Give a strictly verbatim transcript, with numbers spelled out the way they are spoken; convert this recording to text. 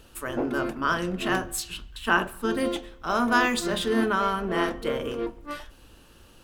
friend of mine shot, shot footage of our session on that day.